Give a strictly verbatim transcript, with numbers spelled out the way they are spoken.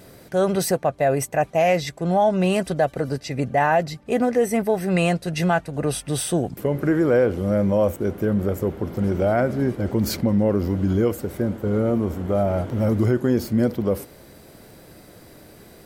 dando seu papel estratégico no aumento da produtividade e no desenvolvimento de Mato Grosso do Sul. Foi um privilégio, né? Nós termos essa oportunidade, é, quando se comemora o jubileu, sessenta anos, da, do reconhecimento da